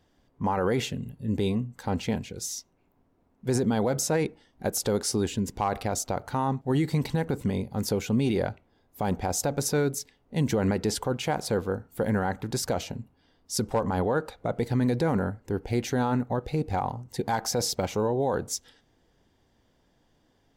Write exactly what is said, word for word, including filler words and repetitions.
moderation in being conscientious. Visit my website at stoic solutions podcast dot com, where you can connect with me on social media, find past episodes, and join my Discord chat server for interactive discussion. Support my work by becoming a donor through Patreon or PayPal to access special rewards.